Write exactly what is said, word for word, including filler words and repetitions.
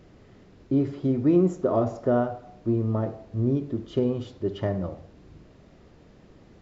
if he wins the Oscar we might need to change the channel